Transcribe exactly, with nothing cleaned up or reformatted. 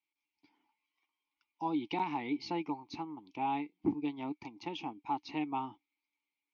我依家喺西貢親民街，附近有停車場泊車嗎